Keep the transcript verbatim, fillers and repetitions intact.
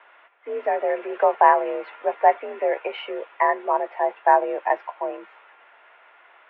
These are their legal values, reflecting their issue and monetized value as coins.